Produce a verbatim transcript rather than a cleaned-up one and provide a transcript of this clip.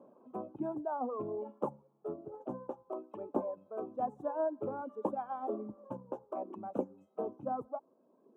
You know, whenever the sun comes a shining and my sisters are